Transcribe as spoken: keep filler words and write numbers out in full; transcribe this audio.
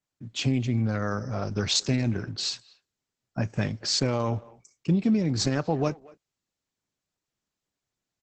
changing their uh, their standards, I think. So can you give me an example? What